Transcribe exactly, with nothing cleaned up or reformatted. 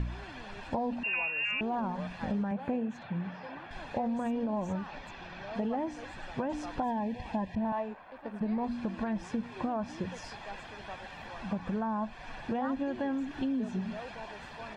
All love in my tasting, O my Lord, the last respite had I of the most oppressive crosses, but love rendered them easy.